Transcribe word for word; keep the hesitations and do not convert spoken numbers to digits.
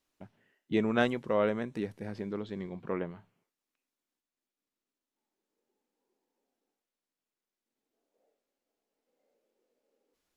Y en un año probablemente ya estés haciéndolo sin ningún problema.